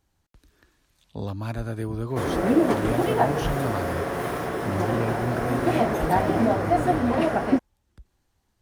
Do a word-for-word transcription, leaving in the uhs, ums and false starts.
La Mare de Déu d'agost, dia molt senyalada, no hi ha algun rei net que